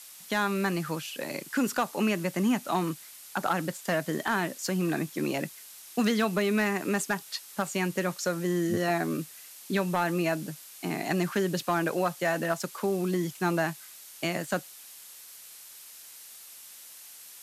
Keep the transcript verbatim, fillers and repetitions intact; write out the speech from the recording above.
människors kunskap och medvetenhet om att arbetsterapi är så himla mycket mer. Och vi jobbar ju med, med smärtpatienter också. Vi eh, jobbar med eh, energibesparande åtgärder, alltså ko-liknande. Eh, så att